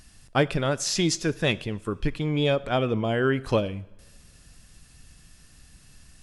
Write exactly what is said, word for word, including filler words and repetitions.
I cannot cease to thank him for picking me up out of the miry clay.